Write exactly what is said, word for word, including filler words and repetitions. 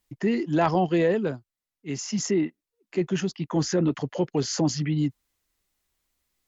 la rend réelle. Et si c'est quelque chose qui concerne notre propre sensibilité,